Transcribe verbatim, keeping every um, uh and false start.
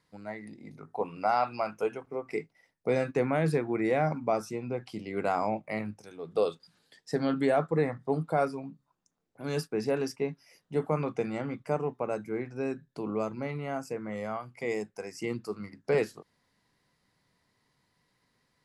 una y, y con un arma. Entonces yo creo que pues en tema de seguridad va siendo equilibrado entre los dos. Se me olvidaba, por ejemplo, un caso muy especial, es que yo cuando tenía mi carro para yo ir de Tuluá a Armenia se me llevaban que trescientos mil pesos.